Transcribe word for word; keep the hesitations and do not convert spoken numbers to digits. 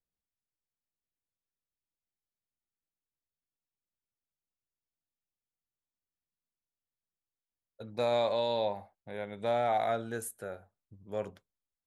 ده اه يعني ده على الليستة برضه.